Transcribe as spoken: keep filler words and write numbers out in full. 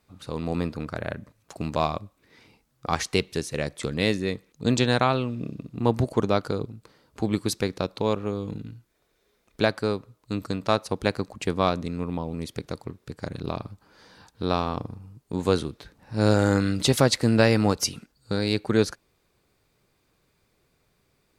sau în momentul în care cumva aștept să se reacționeze. În general, mă bucur dacă publicul spectator pleacă încântat sau pleacă cu ceva din urma unui spectacol pe care l-a, l-a văzut. Ce faci când ai emoții? E curios.